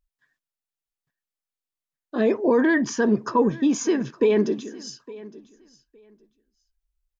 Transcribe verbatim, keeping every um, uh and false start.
I ordered some cohesive bandages.